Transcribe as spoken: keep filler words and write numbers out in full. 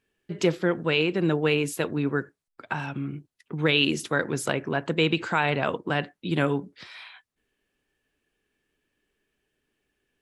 a different way than the ways that we were um, raised, where it was like, let the baby cry it out, let, you know,